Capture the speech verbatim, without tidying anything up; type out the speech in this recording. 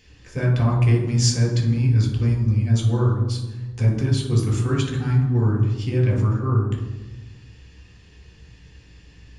That talk gave me said to me as plainly as words that this was the first kind word he had ever heard.